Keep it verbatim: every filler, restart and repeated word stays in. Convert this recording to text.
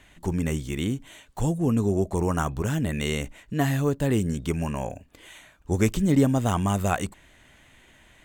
ikũmi na igĩrĩ, koguo nĩ gũgũkorwo na mbura nene na heho ĩtarĩ nyingĩ mũno. Gũgĩkinyeria mathaa ma thaa